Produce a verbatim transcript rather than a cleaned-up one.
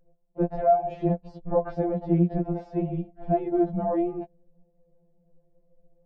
The township's proximity to the sea favored marine